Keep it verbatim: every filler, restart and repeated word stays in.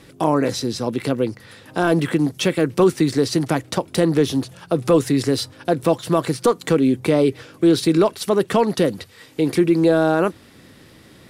R N Ss I'll be covering. And you can check out both these lists, in fact, top ten visions of both these lists at vox markets dot co dot uk, where you'll see lots of other content, including uh,